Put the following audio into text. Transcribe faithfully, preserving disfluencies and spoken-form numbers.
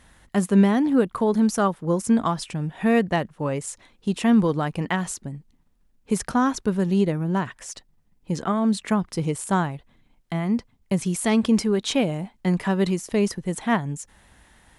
As the man who had called himself Wilson Ostrom heard that voice, he trembled like an aspen. His clasp of Alida relaxed. His arms dropped to his side, and, as he sank into a chair and covered his face with his hands,